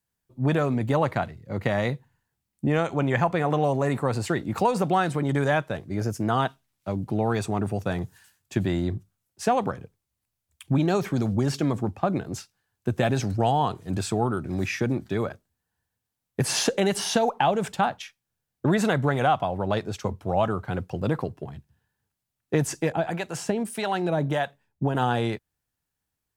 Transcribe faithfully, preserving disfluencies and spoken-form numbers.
Widow McGillicuddy, okay? You know, when you're helping a little old lady cross the street, you close the blinds when you do that thing because it's not a glorious, wonderful thing to be celebrated. We know through the wisdom of repugnance that that is wrong and disordered and we shouldn't do it. It's, and it's so out of touch. The reason I bring it up, I'll relate this to a broader kind of political point. It's, it, I get the same feeling that I get when I